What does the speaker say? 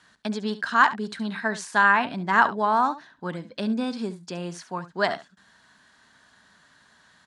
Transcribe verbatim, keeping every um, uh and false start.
and to be caught between her side and that wall would have ended his days forthwith.